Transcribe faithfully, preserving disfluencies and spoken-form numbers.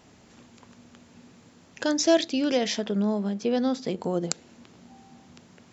концерт юрия шатунова девяностые годы